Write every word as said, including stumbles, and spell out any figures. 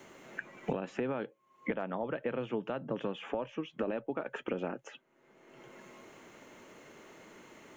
La seva gran obra és resultat dels esforços de l'època expressats.